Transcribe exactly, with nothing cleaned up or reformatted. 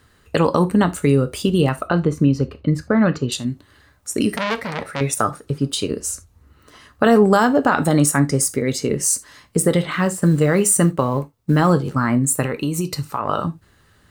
It'll open up for you a P D F of this music in square notation so that you can look at it for yourself if you choose. What I love about Veni Sancte Spiritus is that it has some very simple melody lines that are easy to follow.